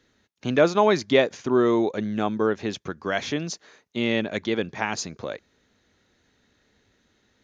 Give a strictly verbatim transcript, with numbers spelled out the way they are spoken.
He doesn't always get through a number of his progressions in a given passing play.